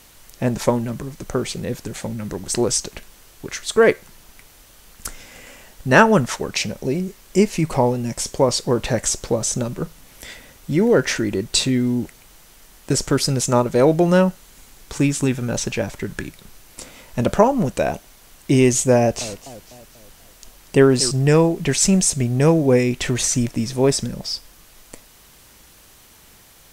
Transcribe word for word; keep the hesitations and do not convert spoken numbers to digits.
and the phone number of the person if their phone number was listed, which was great. Now, unfortunately, if you call a Next Plus or Text Plus number, you are treated to, this person is not available now, please leave a message after the beep. And the problem with that is that there is no, there seems to be no way to receive these voicemails.